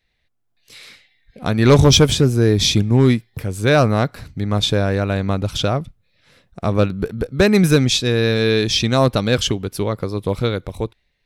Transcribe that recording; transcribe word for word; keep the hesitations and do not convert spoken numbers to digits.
אני לא חושב שזה שינוי כזה ענק ממה שהיה להם עד עכשיו, אבל בין אם זה שינה אותם איכשהו בצורה כזאת או אחרת, פחות